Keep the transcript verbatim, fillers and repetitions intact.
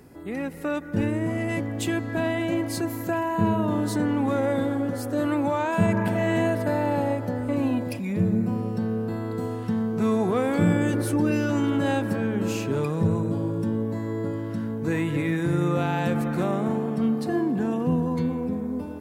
If a picture paints a thousand words, then why can't I paint you? The words will never show the you I've come to know.